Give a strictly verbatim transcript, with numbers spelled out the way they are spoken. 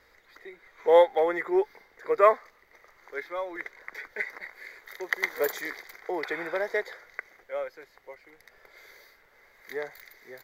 Bon, bravo Nico, t'es content? Franchement oui. Trop plus. Bah tu... Oh, t'as mis une bonne à la tête. Ah ouais, ça c'est pas chou. Bien, bien.